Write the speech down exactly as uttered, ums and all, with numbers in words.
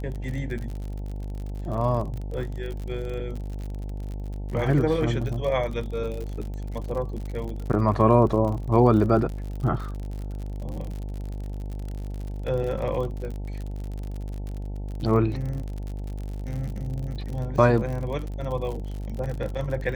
كانت جديدة دي. اه طيب آه، بعد حلو كده بدأوا السؤال ده. يشددوا بقى على ال- في في المطارات والجو ده. في المطارات اه هو اللي بدأ. آه. آه، آه، أقول لك. قول لي. م- م- م- ما أنا لسه طيب. أنا بقول لك أنا بدور، بعمل بعمل